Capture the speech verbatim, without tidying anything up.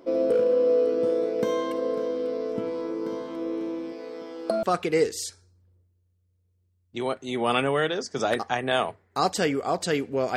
Fuck it is. You want you want to know where it is? Because I I know. I'll tell you. I'll tell you. Well,